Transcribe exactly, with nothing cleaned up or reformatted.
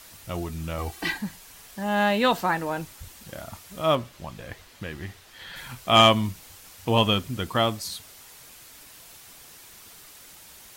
I wouldn't know. uh, you'll find one. Yeah, uh, one day, maybe. Um, well, the, the crowd's